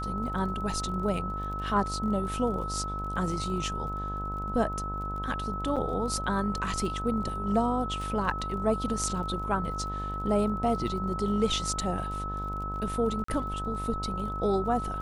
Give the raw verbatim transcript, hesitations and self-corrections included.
shafting and western wing had no floors, as is usual, but at the doors and at each window large, flat, irregular slabs of granite lay embedded in the delicious turf, affording comfortable footing in all weather.